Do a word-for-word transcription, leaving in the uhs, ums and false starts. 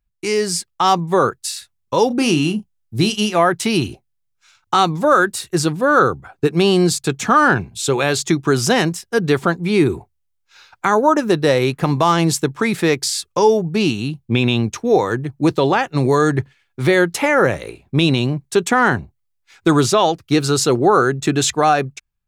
is obvert. O B V E R T. Obvert is a verb that means to turn so as to present a different view. Our word of the day combines the prefix O B, meaning toward, with the Latin word vertere, meaning to turn. The result gives us a word to describe